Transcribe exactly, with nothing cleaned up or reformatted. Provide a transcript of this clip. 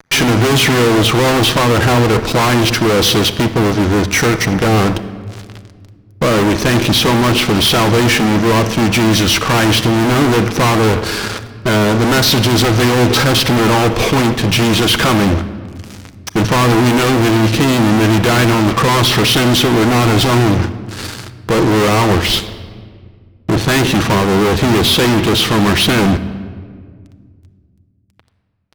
of Israel, as well as, Father, how it applies to us as people of the Church of God. Father, we thank you so much for the salvation you brought through Jesus Christ, and we know that, Father, uh, the messages of the Old Testament all point to Jesus coming. And Father, we know that he came and that he died on the cross for sins that were not his own, but were ours. We thank you, Father, that he has saved us from our sin.